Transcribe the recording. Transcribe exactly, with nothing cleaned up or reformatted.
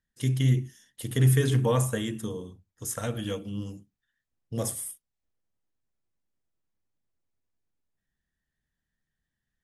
que que, que que ele fez de bosta aí? Tu, tu sabe de algum, umas,